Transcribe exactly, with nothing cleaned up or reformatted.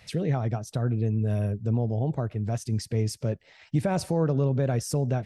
It's really how I got started in the, the mobile home park investing space. But you fast forward a little bit, I sold that